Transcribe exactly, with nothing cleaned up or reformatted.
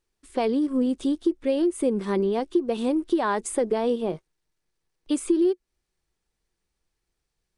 फैली हुई थी कि प्रेम सिंघानिया की बहन की आज सगाई है, इसीलिए